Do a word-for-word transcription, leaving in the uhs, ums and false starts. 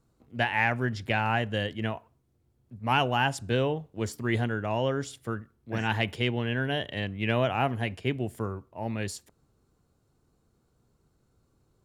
the average guy that, you know, my last bill was three hundred dollars for when I had cable and internet. And you know what? I haven't had cable for almost